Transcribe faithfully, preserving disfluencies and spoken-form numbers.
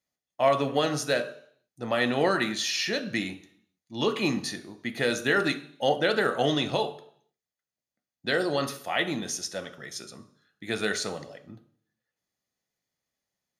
are the ones that the minorities should be looking to, because they're the they're their only hope. They're the ones fighting the systemic racism because they're so enlightened.